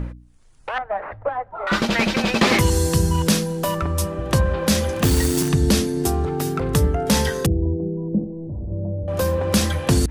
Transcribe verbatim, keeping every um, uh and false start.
All that scratching is making me itch.